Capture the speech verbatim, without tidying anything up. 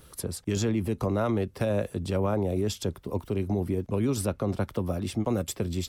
sukces. Jeżeli wykonamy te działania jeszcze, o których mówię, bo już zakontraktowaliśmy ponad czterdzieści